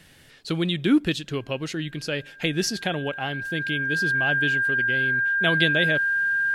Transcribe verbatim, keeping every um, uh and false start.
So when you do pitch it to a publisher, you can say, hey, this is kind of what I'm thinking. This is my vision for the game. Now, again, they have